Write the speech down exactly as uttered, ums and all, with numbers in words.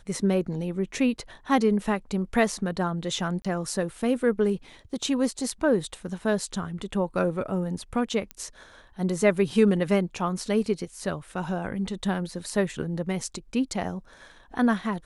This maidenly retreat had in fact impressed Madame de Chantelle so favourably that she was disposed for the first time to talk over Owen's projects, and as every human event translated itself for her into terms of social and domestic detail, Anna had